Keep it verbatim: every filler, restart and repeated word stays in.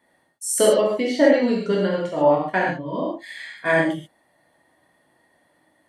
So officially we go now to our panel, and